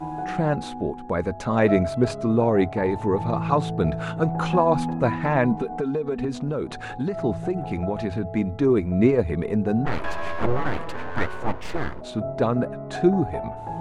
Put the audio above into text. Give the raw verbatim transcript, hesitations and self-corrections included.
Transport by the tidings Mister Lorry gave her of her husband, and clasped the hand that delivered his note, little thinking what it had been doing near him in the night, and what, but for chance, had done to him.